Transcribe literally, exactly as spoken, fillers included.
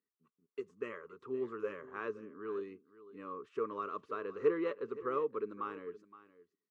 it's there. The tools are there. Hasn't really, you know, shown a lot of upside as a hitter yet, as a pro, but in the minors,